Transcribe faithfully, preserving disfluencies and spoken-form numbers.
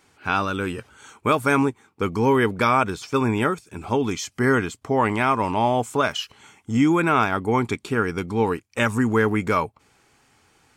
Hallelujah. Well, family, the glory of God is filling the earth and Holy Spirit is pouring out on all flesh. You and I are going to carry the glory everywhere we go.